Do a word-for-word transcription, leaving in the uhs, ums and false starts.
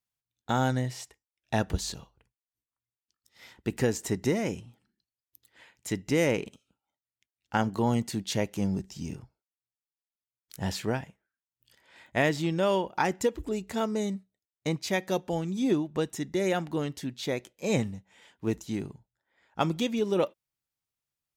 honest episode. Because today, today, I'm going to check in with you. That's right. As you know, I typically come in and check up on you, but today I'm going to check in with you. I'm going to give you a little